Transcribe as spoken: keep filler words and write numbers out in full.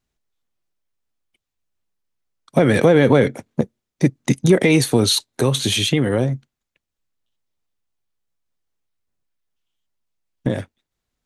Wait a minute, wait a minute, wait. wait. Th- th- Your ace was Ghost of Tsushima, right? Yeah.